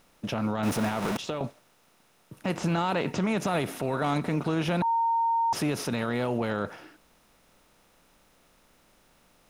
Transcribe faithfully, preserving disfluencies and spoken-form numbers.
on runs and average. So it's not a, to me, it's not a foregone conclusion. I see a scenario where